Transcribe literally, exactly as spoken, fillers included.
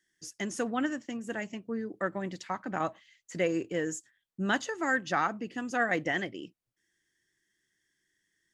And so one of the things that I think we are going to talk about today is much of our job becomes our identity.